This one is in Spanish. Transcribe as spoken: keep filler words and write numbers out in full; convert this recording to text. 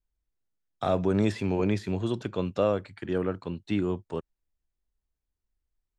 Ah, buenísimo, buenísimo. Justo te contaba que quería hablar contigo